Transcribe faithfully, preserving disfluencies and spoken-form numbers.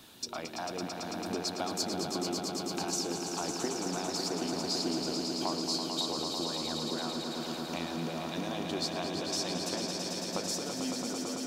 I added this bouncing the broom acid. I created a mask so that you can see the parts sort of laying on the ground. And, uh, and then I just added that same tint. But instead of using